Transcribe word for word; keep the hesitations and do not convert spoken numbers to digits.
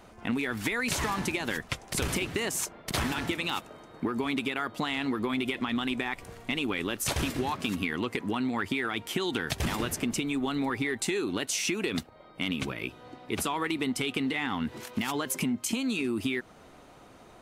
and we are very strong together. So take this. I'm not giving up. We're going to get our plan. We're going to get my money back. Anyway, let's keep walking here. Look at one more here. I killed her. Now let's continue one more here too. Let's shoot him. Anyway, it's already been taken down. Now let's continue here.